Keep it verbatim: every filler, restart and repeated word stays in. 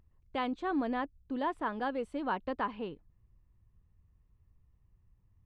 त्यांच्या मनात तुला सांगावेसे वाटत आहे.